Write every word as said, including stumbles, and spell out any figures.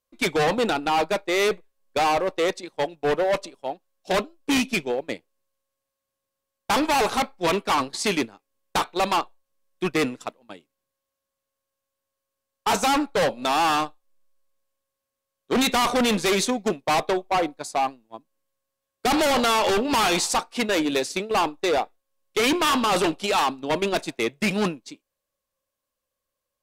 กี่โกมินานากเตการเตจิของโบโดจิของคนปีกี่โกเมตั้งวัลขัดปวนกลางสิลินะตักละมาตุเดนขัดออกมาอาจารย์ตอบนะตุนิตาคนอินเจสุกุมปาโตปาอินกสังนวมกามอนาองมาอิสักขินัยเลสิงลามเตะเกยมามาจงกีอามนวมิงอาจิเตดิงุนจิ